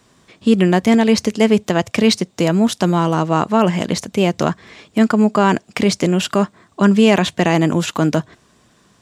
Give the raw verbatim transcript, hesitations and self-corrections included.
Hiidon-nationalistit levittävät kristittyjä mustamaalaavaa valheellista tietoa, jonka mukaan kristinusko on vierasperäinen uskonto,